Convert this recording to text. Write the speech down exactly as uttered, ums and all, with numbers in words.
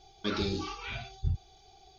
again